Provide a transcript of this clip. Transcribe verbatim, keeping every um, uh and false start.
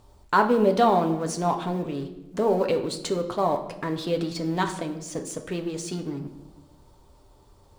Abbe Midon was not hungry, though it was two o'clock and he had eaten nothing since the previous evening.